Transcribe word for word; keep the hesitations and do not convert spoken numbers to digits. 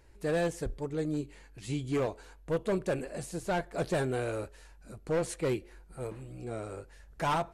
které se podle ní řídilo. Potom ten, ten polský káp